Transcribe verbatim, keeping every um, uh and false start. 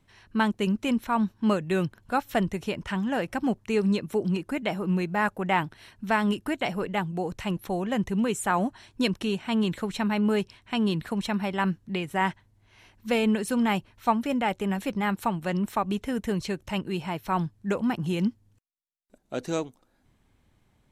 mang tính tiên phong, mở đường, góp phần thực hiện thắng lợi các mục tiêu nhiệm vụ nghị quyết Đại hội mười ba của Đảng và nghị quyết Đại hội Đảng bộ thành phố lần thứ mười sáu, nhiệm kỳ hai nghìn không trăm hai mươi đến hai nghìn không trăm hai mươi lăm đề ra. Về nội dung này, phóng viên Đài Tiếng nói Việt Nam phỏng vấn Phó Bí thư Thường trực Thành ủy Hải Phòng Đỗ Mạnh Hiến. Ờ, thưa ông,